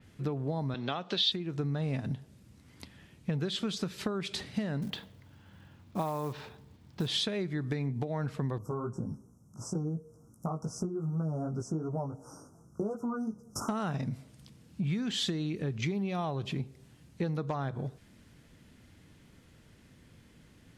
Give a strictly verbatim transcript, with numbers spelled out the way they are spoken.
the woman, not the seed of the man. And this was the first hint of the Savior being born from a virgin. See? Not the seed of man, the seed of the woman. Every time you see a genealogy in the Bible,